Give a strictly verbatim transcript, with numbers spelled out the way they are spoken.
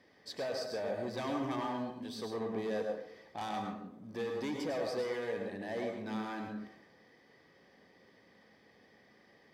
discussed uh, his own home just a little bit. Um, the details there in, in eight and nine